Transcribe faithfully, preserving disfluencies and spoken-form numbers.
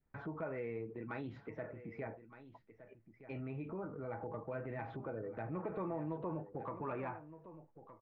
azúcar de- del maíz, es artificial. En México la Coca-Cola tiene azúcar de verdad. No que tomo, no tomo Coca-Cola ya